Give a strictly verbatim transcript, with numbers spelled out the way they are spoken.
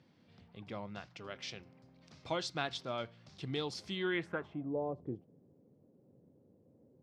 and go in that direction. Post-match though, Camille's furious that she lost because